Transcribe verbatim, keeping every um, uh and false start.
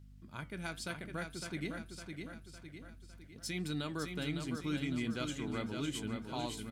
I could have second, could breakfast, have second breakfast again. breakfast again. It seems a number of things, including the Industrial Revolution, caused